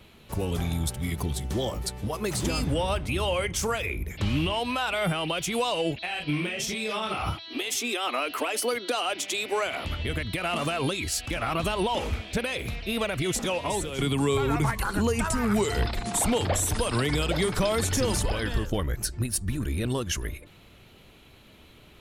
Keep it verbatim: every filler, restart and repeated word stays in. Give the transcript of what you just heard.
Quality used vehicles you want. What makes John... We want your trade, no matter how much you owe at Meshiana. Meshiana Chrysler Dodge Jeep Ram. You can get out of that lease, get out of that loan today, even if you still owe side of the road. Late to work. Smoke sputtering out of your car's tailpipe. Inspired performance meets beauty and luxury.